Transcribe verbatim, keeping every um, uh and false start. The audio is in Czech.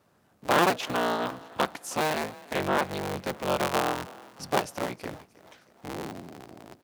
Válečná akce primární multiplayerová z bé trojky.